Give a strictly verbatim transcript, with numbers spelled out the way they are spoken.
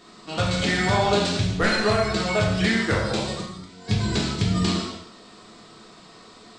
Left you rolling, went right and left you go.